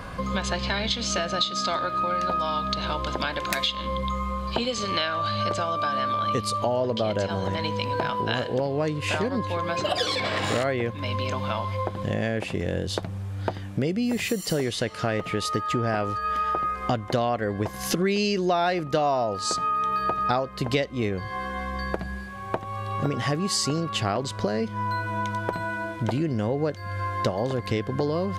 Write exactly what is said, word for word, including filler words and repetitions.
My psychiatrist says I should start recording a log to help with my depression. He doesn't know. It's all about Emily. It's all about Emily. I can't tell him anything about that. Well, why you shouldn't? I'll record myself. Where are you? Maybe it'll help. There she is. Maybe you should tell your psychiatrist that you have a daughter with three live dolls out to get you. I mean, have you seen Child's Play? Do you know what dolls are capable of?